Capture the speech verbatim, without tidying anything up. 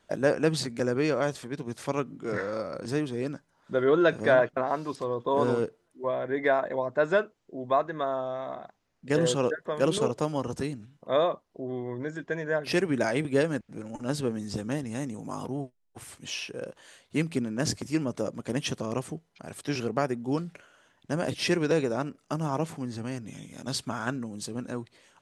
لا- لابس الجلابيه وقاعد في بيته بيتفرج آه، زيه زينا. ده بيقول لك فاهم. كان عنده سرطان و- آه، ورجع واعتزل، وبعد ما جاله آه، سر... اتشافى جاله منه. سرطان مرتين. اه ونزل تاني لعب. شربي لعيب جامد بالمناسبة من زمان يعني ومعروف. مش يمكن الناس كتير ما, ت... ما كانتش تعرفه، ما عرفتوش غير بعد الجون. انما الشربي ده يا جدعان انا اعرفه من زمان، يعني انا اسمع عنه من زمان قوي.